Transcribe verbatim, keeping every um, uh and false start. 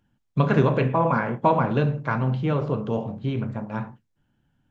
มันก็ถือว่าเป็นเป้าหมายเป้าหมายเรื่องการท่องเที่ยวส่วนตัวของพี่เหมือนกันนะ